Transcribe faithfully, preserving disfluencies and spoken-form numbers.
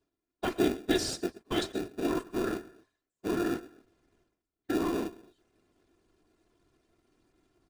I think this is a question more for, for